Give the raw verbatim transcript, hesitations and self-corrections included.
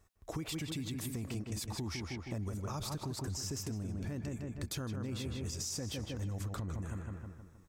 Quick strategic thinking is crucial, and with obstacles consistently impending, determination is essential in overcoming them.